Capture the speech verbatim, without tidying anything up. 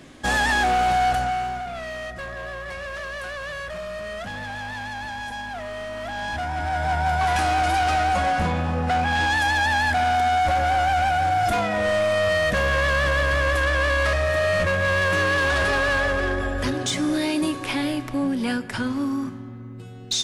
不了口，